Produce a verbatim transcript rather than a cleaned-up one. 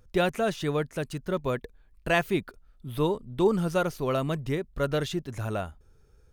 त्याचा शेवटचा चित्रपट ट्रॅफिक, जो दोन हजार सोळा मध्ये प्रदर्शित झाला.